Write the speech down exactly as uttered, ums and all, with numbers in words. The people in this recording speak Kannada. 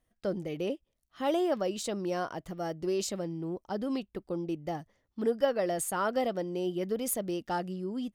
ಮತ್ತೊಂದೆಡೆ ಹಳೆಯ ವೈಷಮ್ಯ ಅಥವಾ ದ್ವೇಷವನ್ನು ಅದುಮಿಟ್ಟುಕೊಂಡಿದ್ದ ಮೃಗಗಳ ಸಾಗರವನ್ನೇ ಎದುರಿಸಬೇಕಾಗಿಯೂ ಇತ್ತು.